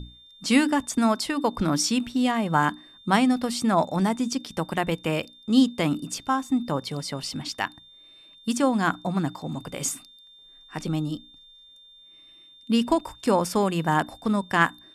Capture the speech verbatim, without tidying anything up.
じゅうがつの中国の シーピーアイ は前の年の同じ時期と比べて にてんいちパーセント 上昇しました。以上が主な項目です。はじめに、李克強総理はここのか、